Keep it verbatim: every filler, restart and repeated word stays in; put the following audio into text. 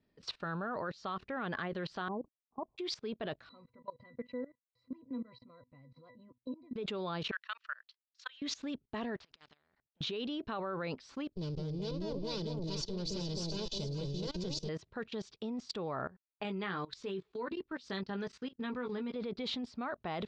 It's firmer or softer on either side, helps you sleep at a comfortable temperature. Sleep Number smart beds let you individualize your comfort, so you sleep better together. J D Power ranks Sleep Number number one in customer satisfaction with mattresses purchased in-store. And now, save forty percent on the Sleep Number limited edition smart bed